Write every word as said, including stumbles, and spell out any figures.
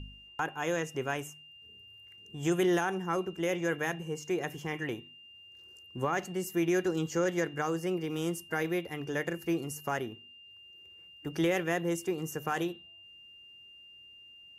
or iOS device. You will learn how to clear your web history efficiently. Watch this video to ensure your browsing remains private and clutter-free in Safari. To clear web history in Safari,